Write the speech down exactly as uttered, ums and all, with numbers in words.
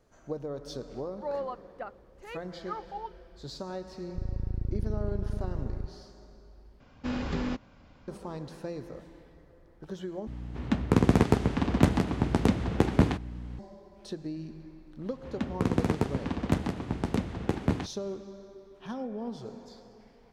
Whether it's at work, roll of duct tape, friendship, society, even our own families. To find favor, because we want to be looked upon in a good way. So, how was it